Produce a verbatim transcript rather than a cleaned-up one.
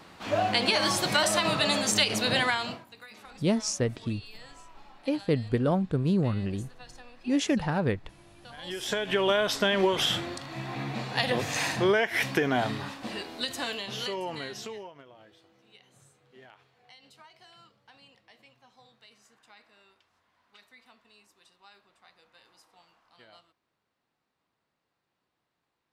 And yeah, this is the first time we've been in the States. We've been around the Great Frogs. Yes, said he. If it belonged to me only, you should have it. And you said your last name was... I don't... Lehtinen. Litonen. Suomi. Suomilaisen. Yes. Yeah. And Trico, I mean, I think the whole basis of Trico, we're three companies, which is why we call Trico, but it was formed on yeah. a level.